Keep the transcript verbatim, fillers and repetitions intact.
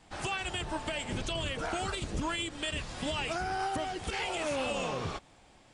Flying him in from Vegas. It's only a forty-three minute flight from Vegas. Oh.